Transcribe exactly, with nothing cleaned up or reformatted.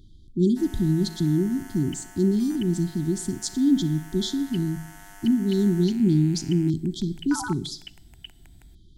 One of the pair was John Watkins, and the other was a heavy-set stranger with bushy hair and round red nose and mutton-chopped whiskers.